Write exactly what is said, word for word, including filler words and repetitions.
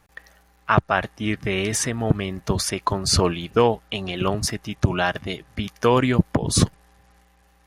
A partir de ese momento se consolidó en el once titular de Vitório Pozo.